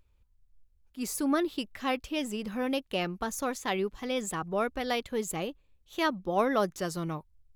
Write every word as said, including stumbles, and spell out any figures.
কিছুমান শিক্ষাৰ্থীয়ে যি ধৰণে কেম্পাছৰ চাৰিওফালে জাবৰ পেলাই থৈ যায় সেয়া বৰ লজ্জাজনক।